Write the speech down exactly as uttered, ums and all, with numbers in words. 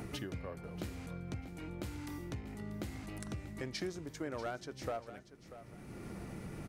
to your cargo. In choosing between a ratchet strap and a